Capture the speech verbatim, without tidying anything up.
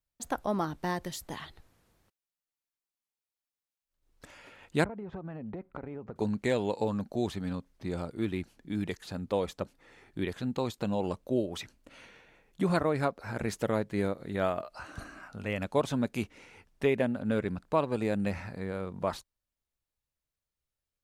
omaa päätöstään. Ja Radio Suomen Dekkari-ilta, kun kello on kuusi minuuttia yli yhdeksäntoista, yhdeksäntoista nolla kuusi. Juha Roiha, Risto Raitio ja Leena Korsomäki, teidän nöyrimmät palvelijanne vasta.